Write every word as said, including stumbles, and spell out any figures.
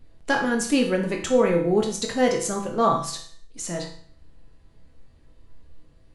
"That man's fever in the Victoria ward has declared itself at last," he said.